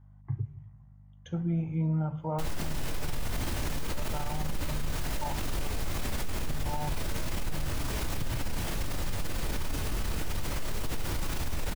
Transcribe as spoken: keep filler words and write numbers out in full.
To be in a flat around